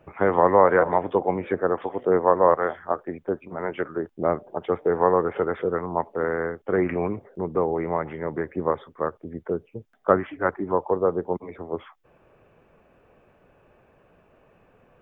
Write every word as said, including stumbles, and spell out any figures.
evaluare. Am avut o comisie care a făcut o evaluare a activității managerului, dar această evaluare se referă numai pe trei luni, nu dă o imagine obiectivă asupra activității. Calificativul acordat de comisie a fost